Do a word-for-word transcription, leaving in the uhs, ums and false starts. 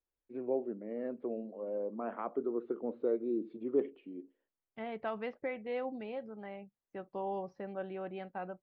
desenvolvimento, um, é, mais rápido você consegue se divertir. É, e talvez perder o medo, né? Se eu tô sendo ali orientada